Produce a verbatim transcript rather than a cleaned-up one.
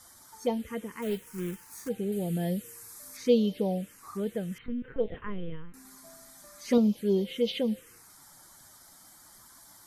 将他的爱子赐给我们，是一种何等深刻的爱呀！圣子是圣